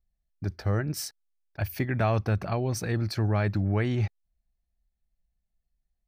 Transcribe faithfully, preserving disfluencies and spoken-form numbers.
the turns, I figured out that I was able to ride way